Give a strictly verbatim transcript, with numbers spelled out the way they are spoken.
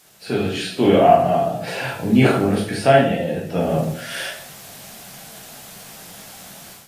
Зачастую а, а у них расписание это